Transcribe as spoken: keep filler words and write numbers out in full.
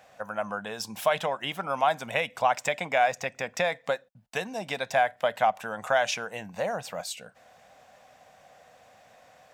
whatever number it is, and Phytor even reminds them, hey, clock's ticking, guys, tick, tick, tick, but then they get attacked by Copter and Crasher in their thruster.